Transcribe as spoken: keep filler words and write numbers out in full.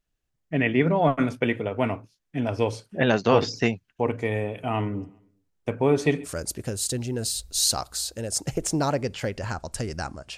¿En el libro o en las películas? Bueno, en las dos. En las dos, Por, sí. porque am, te puedo decir, Friends, because stinginess sucks and it's it's not a good trait to have, I'll tell you that much.